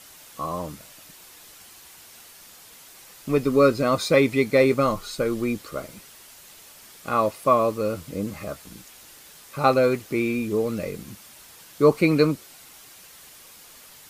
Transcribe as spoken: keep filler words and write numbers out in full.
Amen. With the words our Saviour gave us, so we pray. Our Father in heaven, hallowed be your name. Your kingdom